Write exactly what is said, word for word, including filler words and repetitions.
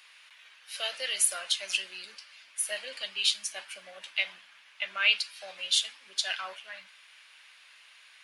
Further research has revealed several conditions that promote amide formation, which are outlined.